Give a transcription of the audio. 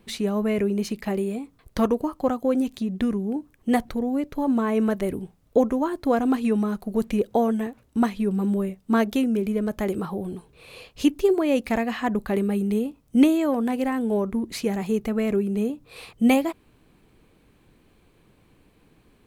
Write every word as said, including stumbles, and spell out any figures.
ciao werũ-inĩ cikarĩe, tondũ gwakoragwo nyeki nduru na tũrũĩ twa maĩ matheru. Ũndũ watwara mahiũ maku gũtirĩ ona mahiũ mamwe mangĩumĩrire matarĩ mahũnu. Hiti ĩmwe yaikaraga handũ karĩma-inĩ nĩ yonagĩra ng'ondu ciarahĩte werũ-inĩ na